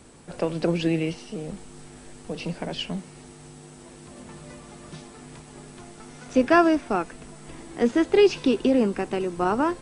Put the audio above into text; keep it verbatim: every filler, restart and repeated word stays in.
как-то вот сдружились, и очень хорошо. Цікавий факт. Сестрички Іринка та Любава